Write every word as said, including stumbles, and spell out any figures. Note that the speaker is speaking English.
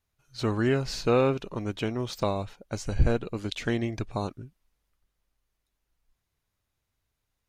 Zoria served on the General Staff as the head of the Training Department.